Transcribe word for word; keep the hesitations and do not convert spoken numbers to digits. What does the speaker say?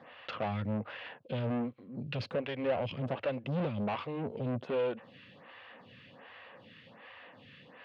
tragen. Ähm, das könnten ja auch einfach dann Dealer machen und, äh